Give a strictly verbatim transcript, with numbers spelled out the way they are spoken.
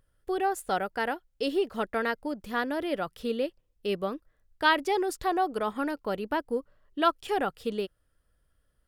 ପୁର ସରକାର ଏହି ଘଟଣାକୁ ଧ୍ୟାନରେ ରଖିଲେ ଏବଂ କାର୍ଯ୍ୟାନୁଷ୍ଠାନ ଗ୍ରହଣ କରିବାକୁ ଲକ୍ଷ୍ୟ ରଖିଲେ ।